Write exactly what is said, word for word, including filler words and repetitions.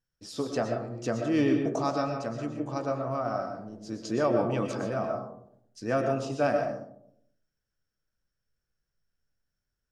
说讲讲句不夸张，讲句不夸张的话，你只只要我们有材料，只要东西在。